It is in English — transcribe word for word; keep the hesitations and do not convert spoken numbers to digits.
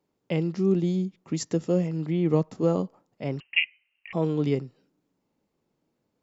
Andrew Lee, Christopher Henry Rothwell and Hong Liang